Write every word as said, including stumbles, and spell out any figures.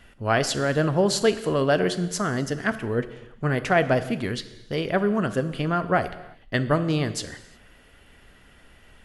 Why, sir, I'd done a whole slate full of letters and signs, and afterward, when I tried by figures, they every one of them came out right, and brung the answer.